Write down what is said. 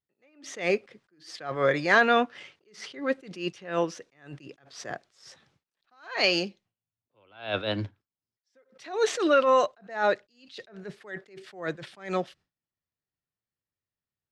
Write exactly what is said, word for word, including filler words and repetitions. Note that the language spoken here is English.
Namesake, Gustavo Arellano, is here with the details and the upsets. Hi. Hola, Evan. So tell us a little about each of the Fuerte Four, the final